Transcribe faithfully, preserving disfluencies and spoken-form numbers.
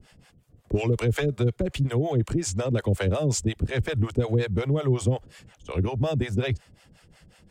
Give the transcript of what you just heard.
Pour le préfet de Papineau et président de la conférence des préfets de l'Outaouais, Benoît Lauzon, ce regroupement des directeurs